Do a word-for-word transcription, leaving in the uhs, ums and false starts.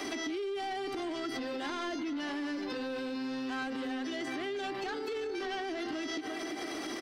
qui est trop sur la dunette, a bien blessé le quartier maître qui